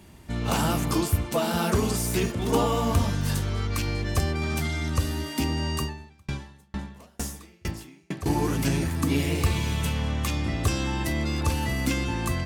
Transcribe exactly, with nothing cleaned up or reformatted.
Август парус и плот. Посреди бурных дней